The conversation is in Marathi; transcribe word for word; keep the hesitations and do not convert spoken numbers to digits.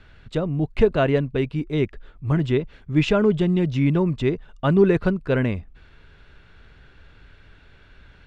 च्या मुख्य कार्यांपैकी एक म्हणजे विषाणूजन्य जीनोमचे अनुलेखन करणे.